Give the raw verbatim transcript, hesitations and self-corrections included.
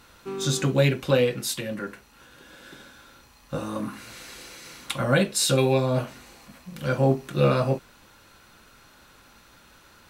It's just a way to play it in standard. Um, all right, so uh, I hope. Uh, hope